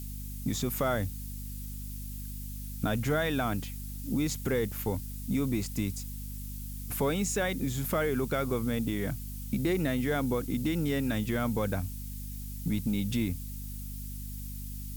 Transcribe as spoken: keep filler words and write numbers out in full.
Yusufari. Na dry land we spread for Yobe State. For inside Yusufari local government area, e dey Nigerian but e dey near Nigerian border with Niger.